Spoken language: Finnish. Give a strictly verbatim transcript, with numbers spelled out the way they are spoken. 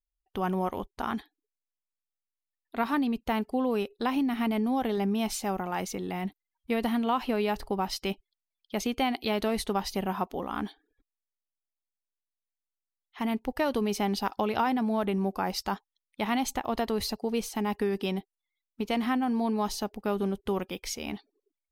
tuo nuoruuttaan. Raha nimittäin kului lähinnä hänen nuorille miesseuralaisilleen, joita hän lahjoi jatkuvasti, ja siten jäi toistuvasti rahapulaan. Hänen pukeutumisensa oli aina muodin mukaista, ja hänestä otetuissa kuvissa näkyykin, miten hän on muun muassa pukeutunut turkiksiin.